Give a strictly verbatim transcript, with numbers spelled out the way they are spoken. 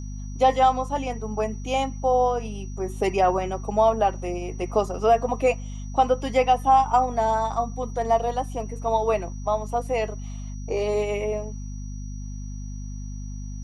ya llevamos saliendo un buen tiempo y pues sería bueno como hablar de, de cosas. O sea, como que cuando tú llegas a, a, una, a un punto en la relación que es como, bueno, vamos a hacer, eh,